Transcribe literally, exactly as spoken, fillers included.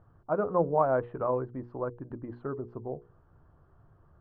I don't know why I should always be selected to be serviceable.